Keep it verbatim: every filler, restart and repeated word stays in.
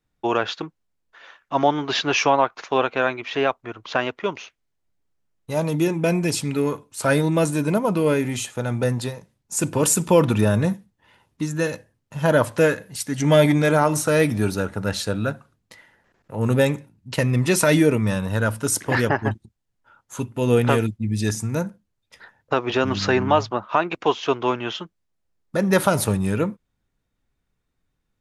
uğraştım. Ama onun dışında şu an aktif olarak herhangi bir şey yapmıyorum. Sen yapıyor musun? Yani ben, ben de şimdi o sayılmaz dedin ama doğa yürüyüşü falan bence spor spordur yani. Biz de her hafta işte cuma günleri halı sahaya gidiyoruz arkadaşlarla. Onu ben kendimce sayıyorum yani. Her hafta spor yapıyoruz. Futbol Tabii, oynuyoruz gibicesinden. tabii canım, Hmm. sayılmaz mı? Hangi pozisyonda oynuyorsun? Ben defans oynuyorum.